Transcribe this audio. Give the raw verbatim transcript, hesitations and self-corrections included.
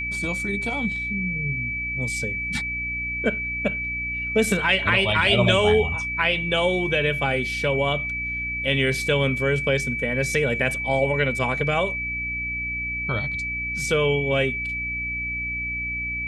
feel free to come. We'll see. Listen, I I, I, like, I, I know like I know that if I show up and you're still in first place in fantasy, like that's all we're gonna talk about. Correct. So like